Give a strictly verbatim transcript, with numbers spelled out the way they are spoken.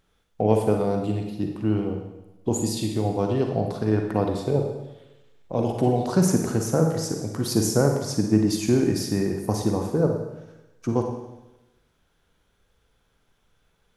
On va faire un dîner qui est plus euh, sophistiqué, on va dire, entrée, plat, dessert. Alors pour l'entrée, c'est très simple. c'est- En plus, c'est simple, c'est délicieux et c'est facile à faire. Tu vas